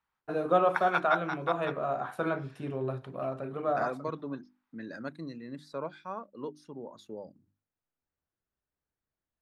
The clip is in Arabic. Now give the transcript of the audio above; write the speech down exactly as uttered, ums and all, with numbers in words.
لو جرّب فعلًا اتعلّم الموضوع هيبقى أحسن لك بكتير والله، تبقى تجربة أنت عارف أحسن. برضه من من الأماكن اللي نِفْسي أروحها الأقصر وأسوان.